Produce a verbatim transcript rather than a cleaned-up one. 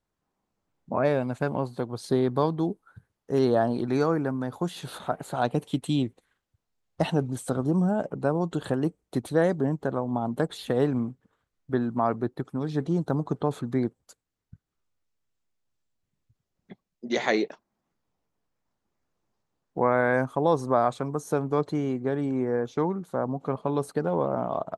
ما هو ايوه انا فاهم قصدك، بس برضه إيه يعني ال إيه آي لما يخش في ح- في حاجات كتير احنا بنستخدمها، ده برضه يخليك تترعب ان انت لو ما عندكش علم بالمع... بالتكنولوجيا دي انت ممكن تقعد في البيت. دي حقيقة. وخلاص بقى، عشان بس انا دلوقتي جالي شغل، فممكن اخلص كده